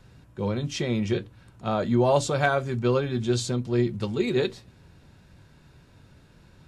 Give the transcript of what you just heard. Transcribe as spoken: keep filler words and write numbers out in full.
Go in and change it. Uh, you also have the ability to just simply delete it